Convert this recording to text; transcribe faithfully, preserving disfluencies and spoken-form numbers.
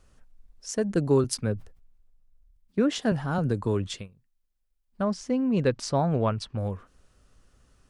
Said the goldsmith, "You shall have the gold chain. Now sing me that song once more."